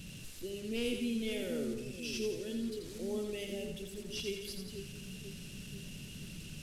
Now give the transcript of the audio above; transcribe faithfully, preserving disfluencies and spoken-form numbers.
They may be narrowed, shortened, or may have different shapes and